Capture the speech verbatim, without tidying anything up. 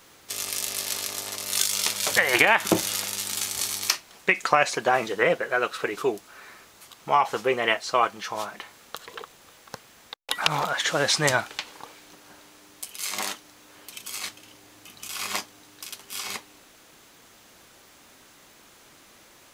There you go. Bit close to danger there, but that looks pretty cool. Might have to bring that outside and try it. Alright, let's try this now.